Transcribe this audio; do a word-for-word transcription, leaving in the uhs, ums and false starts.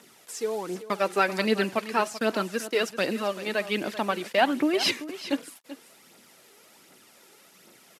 Ich wollte gerade sagen, wenn ihr den Podcast hört, dann wisst ihr es, bei Insa und mir, da gehen öfter mal die Pferde durch.